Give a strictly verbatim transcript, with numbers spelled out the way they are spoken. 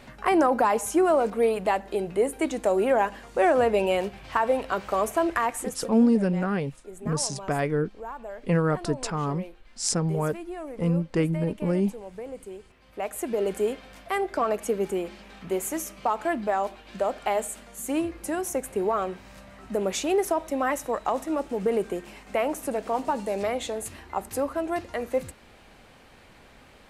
I know, guys, you will agree that in this digital era we're living in, having a constant access to the internet. It's only the ninth, Missus Baggert, interrupted Tom, somewhat indignantly. Flexibility and connectivity. This is Packard Bell S C two sixty-one. The machine is optimized for ultimate mobility thanks to the compact dimensions of two hundred fifty